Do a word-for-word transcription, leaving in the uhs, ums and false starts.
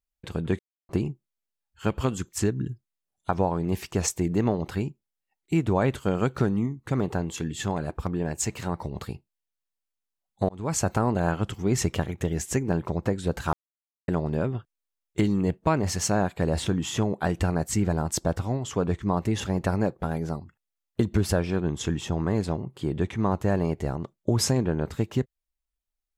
être documenté, reproductible, avoir une efficacité démontrée et doit être reconnu comme étant une solution à la problématique rencontrée. On doit s'attendre à retrouver ces caractéristiques dans le contexte de travail que l'on œuvre, et il n'est pas nécessaire que la solution alternative à l'antipatron soit documentée sur Internet, par exemple. Il peut s'agir d'une solution maison qui est documentée à l'interne au sein de notre équipe.